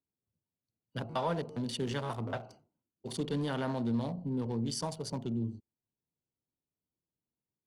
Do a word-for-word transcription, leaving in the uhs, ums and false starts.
La parole est à Monsieur Gérard Bapt, pour soutenir l'amendement numéro huit cent soixante-douze.